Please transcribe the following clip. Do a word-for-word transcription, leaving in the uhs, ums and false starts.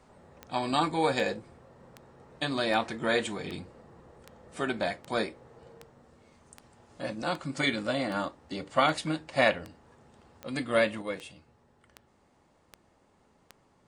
I will now go ahead and lay out the graduating for the back plate. I have now completed laying out the approximate pattern of the graduation.